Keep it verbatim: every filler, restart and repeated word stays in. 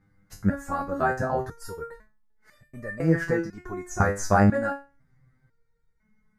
mehr fahrbereite Auto zurück. In der Nähe stellte die Polizei zwei Männer